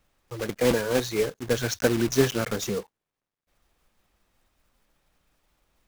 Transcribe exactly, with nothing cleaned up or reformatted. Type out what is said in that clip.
americana a Àsia desestabilitzés la regió.